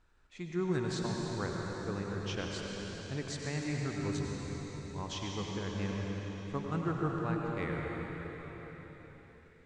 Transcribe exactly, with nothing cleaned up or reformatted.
She drew in a soft breath, filling her chest and expanding her bosom, while she looked at him from under her black hair.